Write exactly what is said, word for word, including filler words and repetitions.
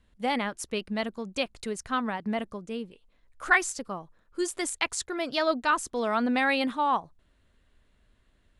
Then outspake Medical Dick to his comrade Medical Davy. Christicle, who's this excrement yellow gospeler on the Marion Hall?